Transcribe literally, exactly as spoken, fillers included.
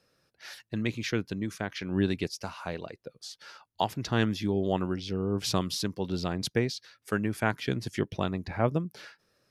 and making sure that the new faction really gets to highlight those. Oftentimes, you'll want to reserve some simple design space for new factions if you're planning to have them.